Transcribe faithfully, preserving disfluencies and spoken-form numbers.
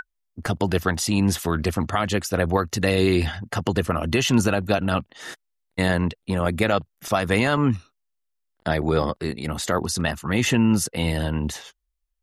a couple different scenes for different projects that I've worked today, a couple different auditions that I've gotten out. And, you know, I get up five a.m., I will, you know, start with some affirmations and